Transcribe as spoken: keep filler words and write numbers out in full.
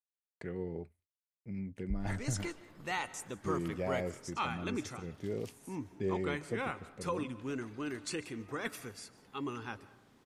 creo un tema Biscuit? That's the perfect ya breakfast. Estoy All right, let me try. Mm, okay, yeah. Totally winner, winner chicken breakfast. I'm gonna have to